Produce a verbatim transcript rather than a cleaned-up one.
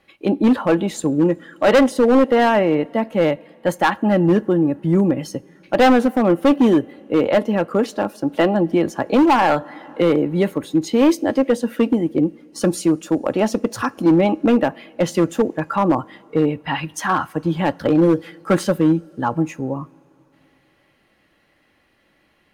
en iltholdig zone. Og i den zone, der, der kan der starte den her nedbrydning af biomasse. Og dermed så får man frigivet øh, alt det her kulstof, som planterne de ellers har indlejret øh, via fotosyntesen, og det bliver så frigivet igen som C O to. Og det er altså betragtelige mængder af C O to, der kommer øh, per hektar fra de her drænede kulstofrige lavbundsjorde.